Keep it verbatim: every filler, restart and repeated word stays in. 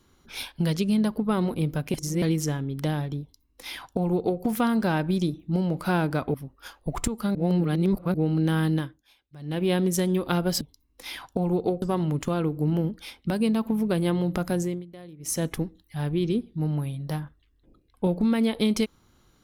nga gigenda kubaamu empaka ezitali za midaali. Olwo okuva nga abiri mu mukaaga ovu okutuuka ng'omulani gw'omunaana bannabyamizannyo abaso olwo okuva mu mutwalo gumu bagenda kuvuganya mu mpaka z'emidaali bisatu abiri mu mwenda. Okumanya ente